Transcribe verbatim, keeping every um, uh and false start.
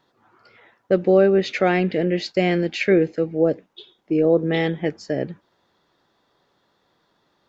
The boy was trying to understand the truth of what the old man had said.